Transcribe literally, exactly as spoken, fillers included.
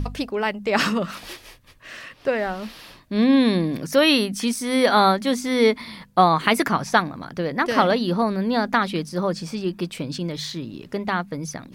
屁股烂掉了。对啊。嗯，所以其实呃，就是呃，还是考上了嘛，对不对？那考了以后呢，念了大学之后，其实有一个全新的视野，跟大家分享一